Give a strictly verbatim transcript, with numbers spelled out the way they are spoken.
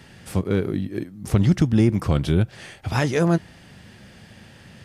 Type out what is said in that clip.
von, äh, von YouTube leben konnte, da war ich irgendwann